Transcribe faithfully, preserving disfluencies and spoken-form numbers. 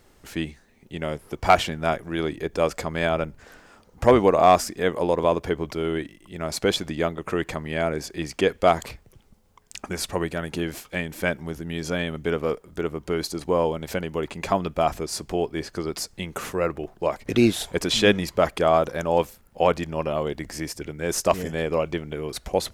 photography, you know, the passion in that really, it does come out. And probably what I ask a lot of other people do, you know, especially the younger crew coming out, is is get back. This is probably going to give Ian Fenton with the museum a bit of a, a bit of a boost as well. And if anybody can come to Bathurst, support this, because it's incredible. Like it is. It's a shed in his backyard, and I've I did not know it existed, and there's stuff yeah. in there that I didn't know was possible.